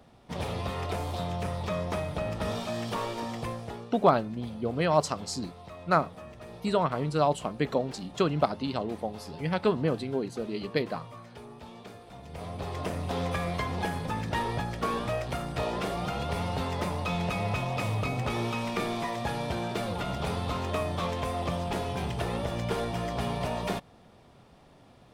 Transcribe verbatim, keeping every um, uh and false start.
不管你有没有要尝试，那地中海航运这艘船被攻击，就已经把第一条路封死了，因为它根本没有经过以色列，也被打。